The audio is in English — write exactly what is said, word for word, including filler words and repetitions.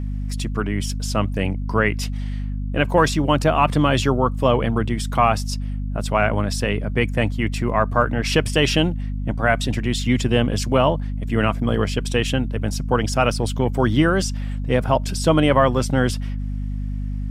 to produce something great. And of course, you want to optimize your workflow and reduce costs. That's why I want to say a big thank you to our partner, ShipStation, and perhaps introduce you to them as well. If you're not familiar with ShipStation, they've been supporting Side Hustle School for years. They have helped so many of our listeners.